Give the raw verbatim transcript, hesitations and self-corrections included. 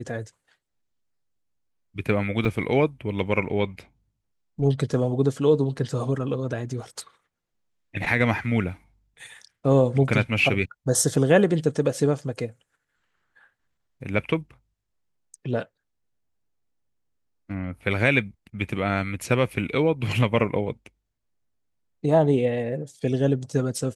عادي. بتبقى موجودة في الأوض ولا بره الأوض؟ ممكن تبقى موجودة في الأوضة وممكن تبقى بره الأوضة عادي برضه. يعني حاجة محمولة، اه ممكن ممكن أتمشى بيها. تتحرك بس في الغالب انت بتبقى سيبها في مكان. اللابتوب؟ لا. آه، في الغالب بتبقى متسابة في الأوض ولا بره الأوض؟ يعني آه، في الغالب بتبقى تسبب